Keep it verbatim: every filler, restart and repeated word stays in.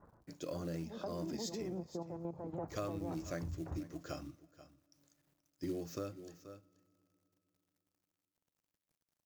on a harvest hymn. Come, ye thankful people, come. The author,